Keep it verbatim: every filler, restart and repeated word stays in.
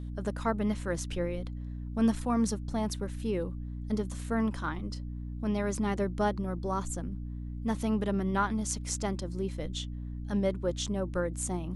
of the Carboniferous period, when the forms of plants were few, and of the fern kind, when there is neither bud nor blossom, nothing but a monotonous extent of leafage, amid which no bird sang.